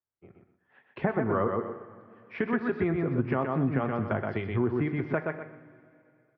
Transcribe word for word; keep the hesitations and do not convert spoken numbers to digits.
Kevin wrote, should recipients of the Johnson and Johnson vaccine who received the second